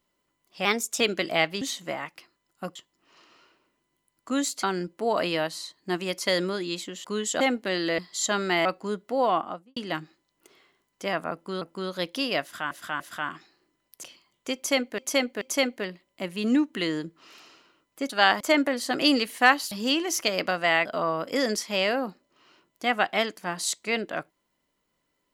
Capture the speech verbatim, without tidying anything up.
Herrens tempel er Guds værk, og Guds ånd bor i os, når vi har taget imod Jesus. Guds tempel, som er, hvor Gud bor og hviler, der hvor Gud, Gud regerer fra, fra, fra. Det tempel, tempel, tempel er vi nu blevet. Det var et tempel, som egentlig først hele skaberværket og Edens have, der hvor alt var skønt og